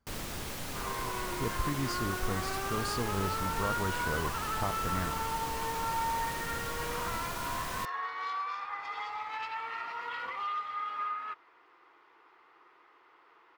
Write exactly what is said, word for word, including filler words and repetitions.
He had previously replaced Phil Silvers in the Broadway show Top Banana.